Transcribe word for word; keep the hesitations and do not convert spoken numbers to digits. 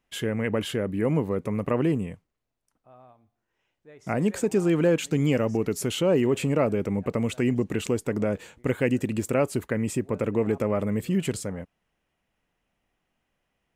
шемы и большие объемы в этом направлении. Они, кстати, заявляют, что не работают в США и очень рады этому, потому что им бы пришлось тогда проходить регистрацию в комиссии по торговле товарными фьючерсами.